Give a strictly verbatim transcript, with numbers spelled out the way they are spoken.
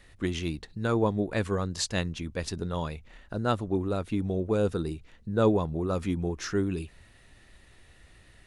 Brigitte, no one will ever understand you better than I. Another will love you more worthily. No one will love you more truly.